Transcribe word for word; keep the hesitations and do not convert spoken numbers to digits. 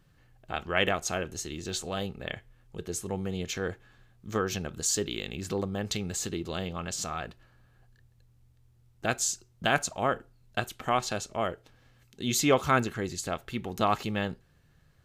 uh, right outside of the city. He's just laying there with this little miniature version of the city, and he's lamenting the city laying on his side. That's that's art. That's process art. You see all kinds of crazy stuff. People document